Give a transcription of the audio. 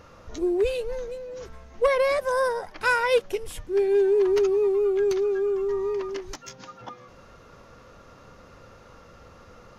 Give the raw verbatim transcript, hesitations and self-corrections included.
Whatever I can screw.